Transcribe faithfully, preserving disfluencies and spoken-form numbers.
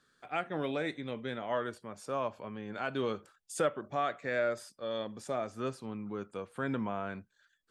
I can relate, you know, being an artist myself. I mean, I do a separate podcast uh, besides this one with a friend of mine